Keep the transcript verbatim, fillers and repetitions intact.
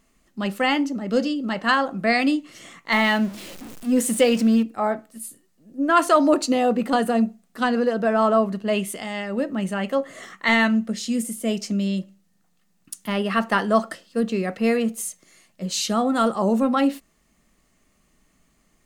My friend, my buddy, my pal, Bernie, um, used to say to me, or not so much now because I'm kind of a little bit all over the place uh, with my cycle, um, but she used to say to me, uh, you have that look, you're due your periods, it's showing all over my